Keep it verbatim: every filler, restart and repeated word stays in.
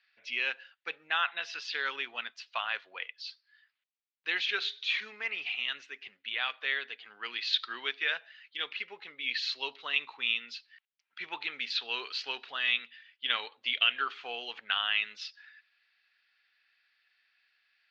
idea, but not necessarily when it's five ways. There's just too many hands that can be out there that can really screw with you. You know, people can be slow playing queens. People can be slow slow playing, you know, the under full of nines.